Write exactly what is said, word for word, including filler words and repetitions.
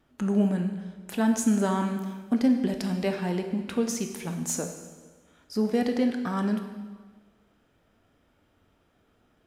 Blumen, Pflanzensamen und den Blättern der heiligen Tulsi-Pflanze. So werde den Ahnen